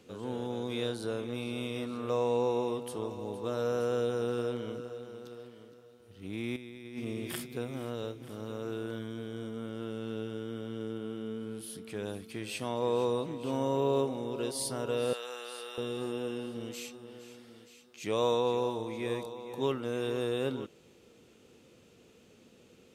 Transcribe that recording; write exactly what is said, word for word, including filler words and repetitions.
روی زمین لات و هبل ریخته است، کهکشان دور سرش جای گل